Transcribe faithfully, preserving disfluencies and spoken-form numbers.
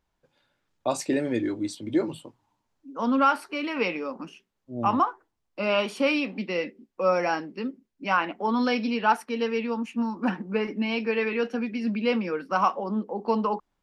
Rastgele mi veriyor bu ismi, biliyor musun? Onu rastgele veriyormuş. Hmm. Ama e, şey bir de öğrendim. Yani onunla ilgili rastgele veriyormuş mu ve neye göre veriyor tabii biz bilemiyoruz. Daha onun, o konuda o